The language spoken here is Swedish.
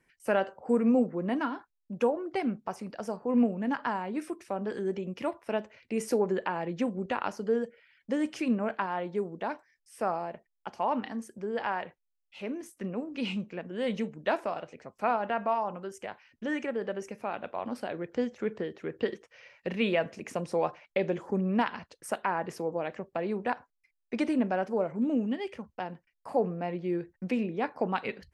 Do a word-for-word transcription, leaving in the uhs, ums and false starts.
För att hormonerna, de dämpas ju inte. Alltså hormonerna är ju fortfarande i din kropp för att det är så vi är gjorda. Alltså vi, vi kvinnor är gjorda för att ha mens. Vi är hemskt nog egentligen. Vi är gjorda för att liksom föda barn och vi ska bli gravida, vi ska föda barn och så här repeat, repeat, repeat. Rent liksom så evolutionärt så är det så våra kroppar är gjorda. Vilket innebär att våra hormoner i kroppen kommer ju vilja komma ut.